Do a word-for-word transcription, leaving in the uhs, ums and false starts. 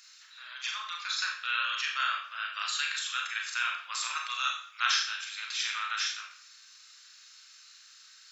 جناب دکتر صاحب راجع به بحثایی که صورت گرفته وضاحت دادن نشده، جزئیاتش ارائه نشده.